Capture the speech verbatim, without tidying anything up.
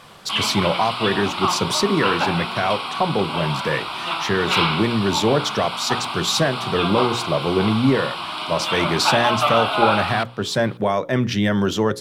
Casino operators with subsidiaries in Macau tumbled Wednesday. Shares of Wynn Resorts dropped six percent to their lowest level in a year. Las Vegas Sands fell four point five percent, while M G M Resorts